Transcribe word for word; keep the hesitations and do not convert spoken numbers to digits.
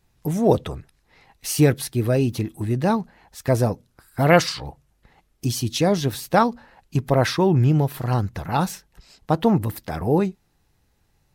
Вот он. Сербский воитель увидал, сказал «хорошо», и сейчас же встал и прошел мимо франта раз, потом во второй.